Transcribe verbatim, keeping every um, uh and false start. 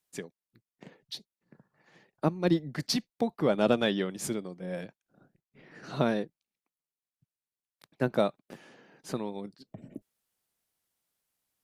ですよ。ちあんまり愚痴っぽくはならないようにするので、はい。なんか、その、